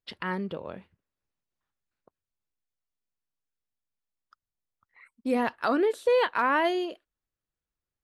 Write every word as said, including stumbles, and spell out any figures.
Andor. Yeah, honestly, I